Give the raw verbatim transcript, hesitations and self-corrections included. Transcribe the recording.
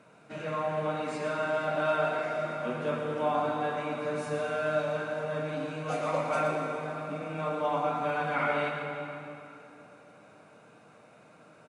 واتقوا الله الذي تساءلون به والأرحام إن الله كان عليكم